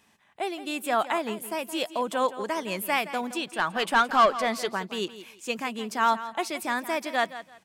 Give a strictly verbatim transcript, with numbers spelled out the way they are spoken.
二零一九二零赛季欧洲五大联赛冬季转会窗口正式关闭。先看英超，二十强在这个